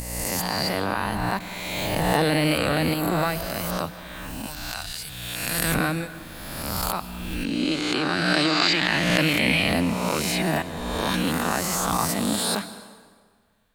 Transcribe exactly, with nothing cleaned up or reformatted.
selvää, että tällainen ei ole niin kuin vaihtoehto, mutta sitten mä miettii vaikka jopa sitä, että miten heidän olisi hyvä minkälaisessa asennossa.